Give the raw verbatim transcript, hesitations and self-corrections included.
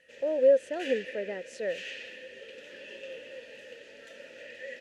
Oh, we'll sell him for that, sir.